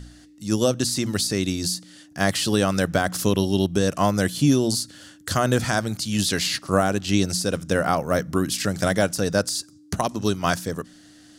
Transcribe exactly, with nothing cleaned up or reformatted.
You love to see Mercedes actually on their back foot a little bit, on their heels, kind of having to use their strategy instead of their outright brute strength. And I got to tell you, that's probably my favorite.